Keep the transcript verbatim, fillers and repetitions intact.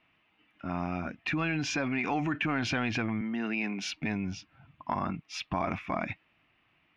Uh, two hundred seventy over two hundred seventy-seven million spins on Spotify.